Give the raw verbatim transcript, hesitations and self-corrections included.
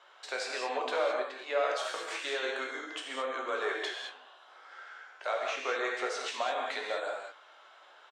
dass ihre Mutter mit ihr als Fünfjährige übt, wie man überlebt. Da habe ich überlegt, was ich meinen Kindern